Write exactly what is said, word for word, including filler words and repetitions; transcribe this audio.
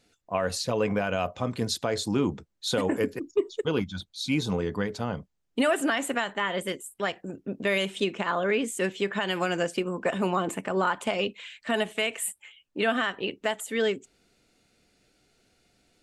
are selling that uh, pumpkin spice lube. So it, it's really just seasonally a great time. You know what's nice about that is it's like very few calories. So if you're kind of one of those people who, who wants like a latte kind of fix, you don't have, that's really